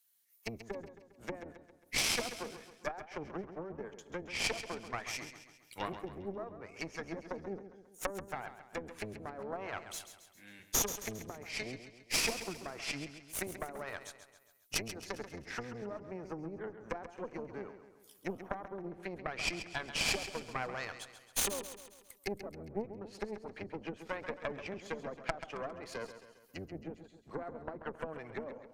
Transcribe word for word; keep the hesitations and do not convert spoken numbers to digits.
He said, then shepherd, the actual Greek word there, then shepherd my sheep. Wow. He said, you love me. He said, yes, I do. Third time, then feed my lambs. Mm. So feed my sheep, shepherd my sheep, feed my lambs. Jesus said, if you truly love me as a leader, that's what you'll do. You'll properly feed my sheep and shepherd my lambs. So it's a big mistake when people just think, as you said, like Pastor Rodney says, you could just grab a microphone and go.